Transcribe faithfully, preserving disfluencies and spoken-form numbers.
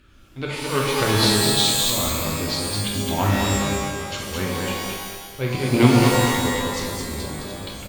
And at first I was stunned by this instant monument to wait, like no one